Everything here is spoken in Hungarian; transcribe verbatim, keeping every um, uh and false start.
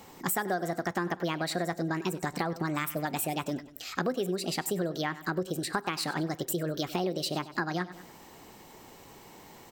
A Szakdolgozatok a tankapujából sorozatunkban ezúttal Trautmann Lászlóval beszélgetünk. A buddhizmus és a pszichológia, a buddhizmus hatása a nyugati pszichológia fejlődésére, avagy a